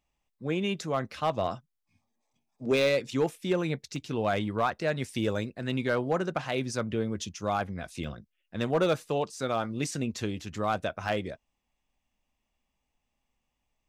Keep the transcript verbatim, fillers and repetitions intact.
we need to uncover where, if you're feeling a particular way, you write down your feeling and then you go, what are the behaviors I'm doing which are driving that feeling? And then what are the thoughts that I'm listening to to drive that behavior?